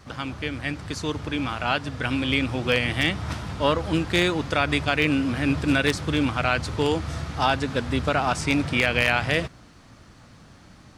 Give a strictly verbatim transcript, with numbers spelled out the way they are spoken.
धाम के महंत किशोरपुरी महाराज ब्रह्मलीन हो गए हैं और उनके उत्तराधिकारी महंत नरेशपुरी महाराज को आज गद्दी पर आसीन किया गया है।